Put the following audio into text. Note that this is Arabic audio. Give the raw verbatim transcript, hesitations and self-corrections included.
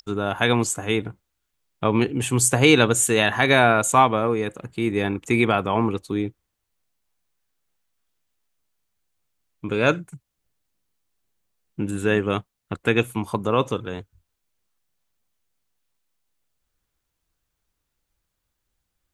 ده حاجة مستحيلة. او م... مش مستحيلة، بس يعني حاجة صعبة اوي اكيد، يعني بتيجي بعد عمر طويل. بجد؟ ازاي بقى؟ هتتاجر في مخدرات ولا ايه؟